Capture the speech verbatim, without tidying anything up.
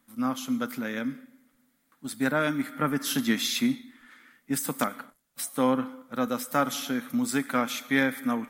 w naszym Betlejem. Uzbierałem ich prawie trzydzieści. Jest to tak, pastor, rada starszych, muzyka, śpiew, nauczyciel.